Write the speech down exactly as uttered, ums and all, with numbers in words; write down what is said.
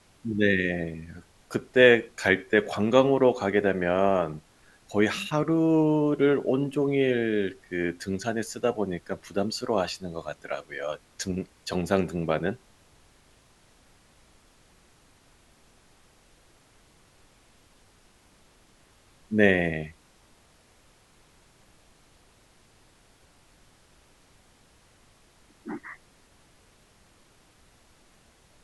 네. 그때 갈 때 관광으로 가게 되면 거의 하루를 온종일 그 등산에 쓰다 보니까 부담스러워 하시는 것 같더라고요. 등 정상 등반은. 네.